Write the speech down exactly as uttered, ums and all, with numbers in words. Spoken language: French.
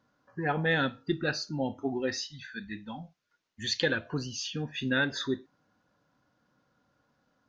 permet un déplacement progressif des dents jusqu'à la position finale souhaitée.